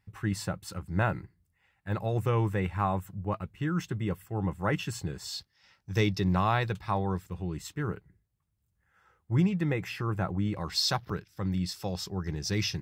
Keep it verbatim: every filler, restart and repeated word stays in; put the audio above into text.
precepts of men. And although they have what appears to be a form of righteousness, they deny the power of the Holy Spirit. We need to make sure that we are separate from these false organizations.